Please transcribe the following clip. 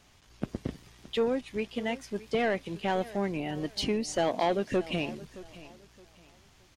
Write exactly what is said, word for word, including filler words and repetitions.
George reconnects with Derek in California and the two sell all the cocaine.